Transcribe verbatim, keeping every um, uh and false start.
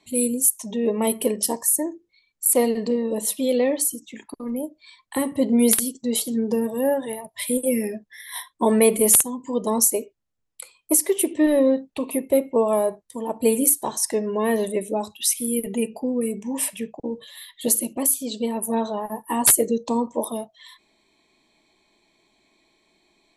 playlist de Michael Jackson, celle de Thriller, si tu le connais, un peu de musique de films d'horreur et après euh, on met des sons pour danser. Est-ce que tu peux t'occuper pour, euh, pour la playlist parce que moi je vais voir tout ce qui est déco et bouffe, du coup je sais pas si je vais avoir euh, assez de temps pour... euh,